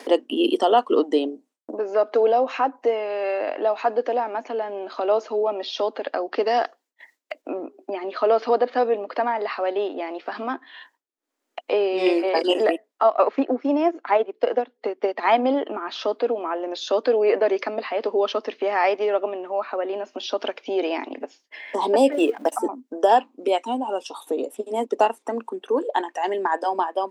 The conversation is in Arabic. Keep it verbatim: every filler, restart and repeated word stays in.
يطلعك لقدام. بالظبط. ولو حد لو حد طلع مثلا خلاص هو مش شاطر او كده، يعني خلاص هو ده بسبب المجتمع اللي حواليه، يعني فاهمه. إيه وفي وفي ناس عادي بتقدر تتعامل مع الشاطر ومع اللي مش شاطر، ويقدر يكمل حياته وهو شاطر فيها عادي، رغم ان هو حواليه ناس مش شاطره كتير يعني. بس فهماكي، بس, بس ده بيعتمد على الشخصيه. في ناس بتعرف تعمل كنترول، انا اتعامل مع ده ومع ده